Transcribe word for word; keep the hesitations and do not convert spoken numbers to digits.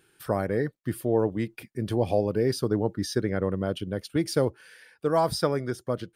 Friday before a week into a holiday, so they won't be sitting, I don't imagine, next week. So they're off selling this budget